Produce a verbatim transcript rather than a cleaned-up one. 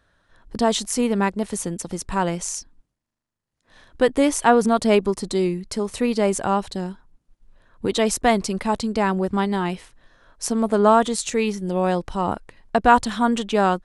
that I should see the magnificence of his palace. But this I was not able to do till three days after, which I spent in cutting down with my knife some of the largest trees in the royal park, about a hundred yards